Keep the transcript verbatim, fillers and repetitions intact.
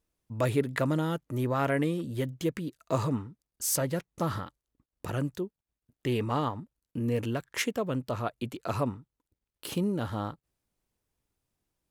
बहिर्गमनात् निवारणे यद्यपि अहं सयत्नः परन्तु ते मां निर्लक्षितवन्तः इति अहं खिन्नः।